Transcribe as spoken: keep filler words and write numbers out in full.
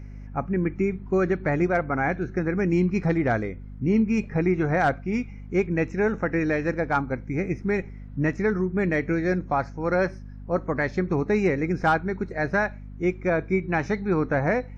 अपनी मिट्टी को जब पहली बार बनाए तो उसके अंदर में नीम की खली डालें। नीम की खली जो है आपकी एक नेचुरल फर्टिलाइजर का काम करती है। इसमें नेचुरल रूप में नाइट्रोजन, फास्फोरस और पोटेशियम तो होता ही है, लेकिन साथ में कुछ ऐसा एक कीटनाशक भी होता है